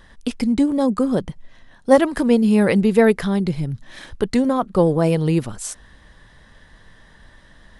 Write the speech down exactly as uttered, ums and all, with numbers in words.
It can do no good. Let him come in here and be very kind to him, but do not go away and leave us."